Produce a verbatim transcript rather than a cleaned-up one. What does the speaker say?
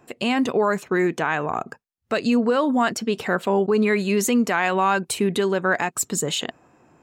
and or through dialogue. But you will want to be careful when you're using dialogue to deliver exposition.